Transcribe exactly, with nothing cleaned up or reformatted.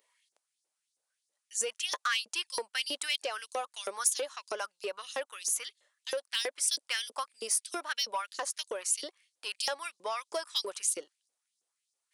যেতিয়া I T কোম্পানীটোৱে তেওঁলোকৰ কৰ্মচাৰীসকলক ব্যৱহাৰ কৰিছিল আৰু তাৰ পিছত তেওঁলোকক নিষ্ঠুৰভাৱে বৰ্খাস্ত কৰিছিল, তেতিয়া মোৰ বৰকৈ খং উঠিছিল।